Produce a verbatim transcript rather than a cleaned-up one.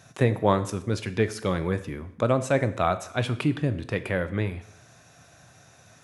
Think once of Mister Dix going with you, but on second thoughts, I shall keep him to take care of me.